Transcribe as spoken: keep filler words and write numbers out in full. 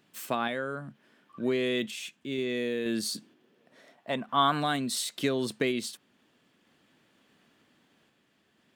Fire, which is an online skills-based